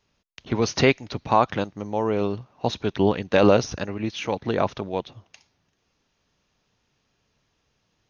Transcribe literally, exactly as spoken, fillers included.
He was taken to Parkland Memorial Hospital in Dallas and released shortly afterward.